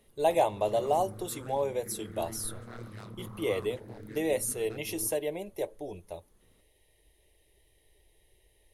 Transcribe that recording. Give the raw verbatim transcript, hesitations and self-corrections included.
La gamba dall'alto si muove verso il basso, il piede deve essere necessariamente a punta.